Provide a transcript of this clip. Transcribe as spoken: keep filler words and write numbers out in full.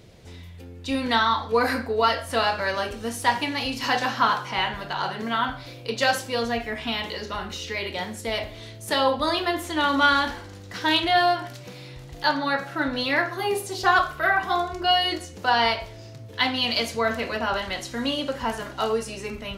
do not work whatsoever. Like the second that you touch a hot pan with the oven mitt on, it just feels like your hand is going straight against it. So Williams and Sonoma, kind of a more premier place to shop for home goods, but I mean, it's worth it with oven mitts for me because I'm always using things